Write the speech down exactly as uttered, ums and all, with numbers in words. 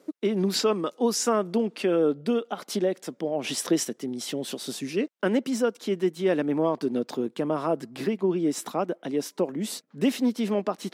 Et nous sommes au sein donc de Artilect pour enregistrer cette émission sur ce sujet. Un épisode qui est dédié à la mémoire de notre camarade Grégory Estrade, alias Torlus, définitivement parti